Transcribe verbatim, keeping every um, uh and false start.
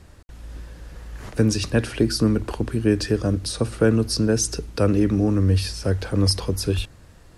Wenn sich Netflix nur mit proprietärer Software nutzen lässt, dann eben ohne mich, sagt Hannes trotzig.